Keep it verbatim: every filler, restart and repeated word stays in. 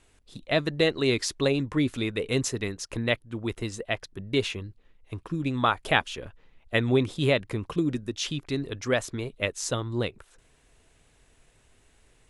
He evidently explained briefly the incidents connected with his expedition, including my capture, and when he had concluded, the chieftain addressed me at some length.